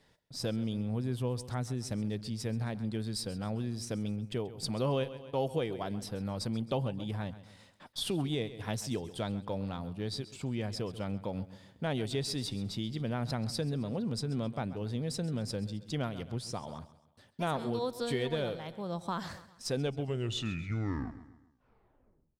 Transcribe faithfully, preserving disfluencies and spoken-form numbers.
神明，或者说他是神明的寄生，他一定就是神啊，或者是神明就什么都会都会完成哦，神明都很厉害。术业还是有专攻啦，我觉得是术业还是有专攻。那有些事情其实基本上像圣之门，为什么圣之门办很多事？因为圣之门神其实基本上也不少嘛。那我觉得来过的话，神的部分就是因为